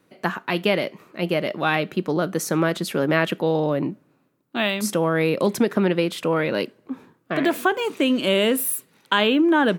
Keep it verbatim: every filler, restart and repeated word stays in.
The, I get it. I get it. Why people love this so much. It's really magical and right. story, ultimate coming of age story. Like, but right. the funny thing is, I'm not a